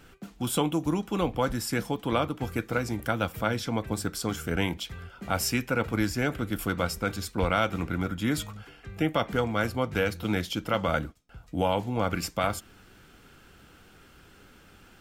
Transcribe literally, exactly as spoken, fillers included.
O som do grupo não pode ser rotulado porque traz em cada faixa uma concepção diferente. A cítara, por exemplo, que foi bastante explorada no primeiro disco, tem papel mais modesto neste trabalho. O álbum abre espaço